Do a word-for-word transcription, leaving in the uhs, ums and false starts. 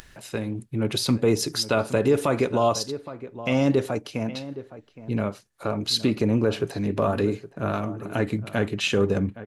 thing, you know, just some basic stuff that if I get lost and if I can't, you know, um, speak in English with anybody, um, I could I could show them